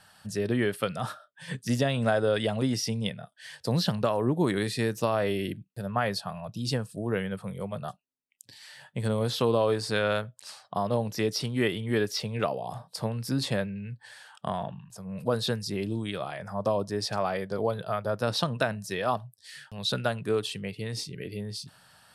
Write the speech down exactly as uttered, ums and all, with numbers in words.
节的月份啊，即将迎来的阳历新年啊，总是想到如果有一些在可能卖场啊第一线服务人员的朋友们啊，你可能会受到一些啊那种节庆乐音乐的侵扰啊，从之前啊从万圣节一路以来，然后到接下来的万啊的圣诞节啊，圣诞歌曲每天洗每天洗。